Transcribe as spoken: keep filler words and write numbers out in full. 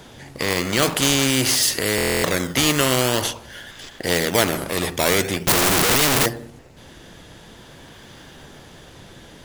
Eh, ñoquis, eh, correntinos, eh, bueno, el espagueti con ingrediente.